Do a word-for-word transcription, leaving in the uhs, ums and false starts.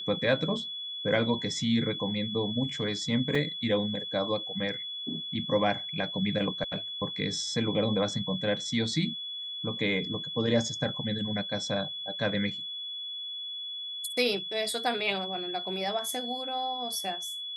a teatros, pero algo que sí recomiendo mucho es siempre ir a un mercado a comer y probar la comida local, porque es el lugar donde vas a encontrar sí o sí lo que, lo que podrías estar comiendo en una casa acá de México. Sí, eso también, bueno, la comida va seguro, o sea,